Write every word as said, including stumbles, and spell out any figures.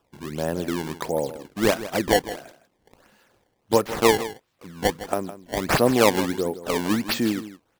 humanity and equality. Yeah, I get that. But, for, but on, on some level you go, are we to